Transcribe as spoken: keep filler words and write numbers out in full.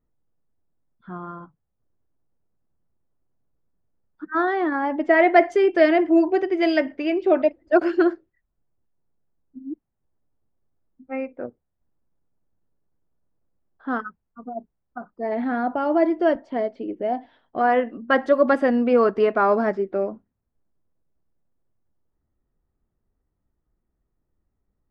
हाँ। हाँ यार, बेचारे बच्चे ही तो है ना, भूख भी तो इतनी जल लगती है इन छोटे बच्चों को। वही तो। हाँ, पाव भाजी पक्का है। हाँ, पाव भाजी तो अच्छा है, चीज है। और बच्चों को पसंद भी होती है पाव भाजी तो।